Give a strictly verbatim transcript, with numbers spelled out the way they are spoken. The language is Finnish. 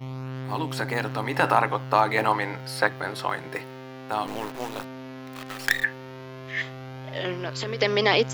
Haluatko sä kertoa, mitä tarkoittaa genomin sekvensointi? Tää on mulle. No se, miten minä itse